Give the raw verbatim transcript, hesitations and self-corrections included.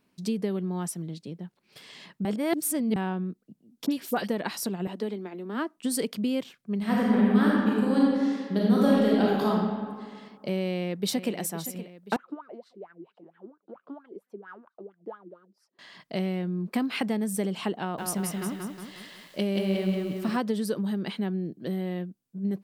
جديدة والمواسم الجديدة. بعدين بس إن كيف بقدر أحصل على هدول المعلومات؟ جزء كبير من هذا المعلومات بيكون بالنظر للأرقام بشكل أساسي. كم حدا نزل الحلقة وسمعها، فهذا جزء مهم إحنا بنت